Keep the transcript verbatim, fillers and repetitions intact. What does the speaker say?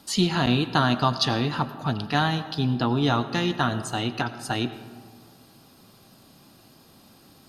次喺大角咀合群街見到有雞蛋仔格仔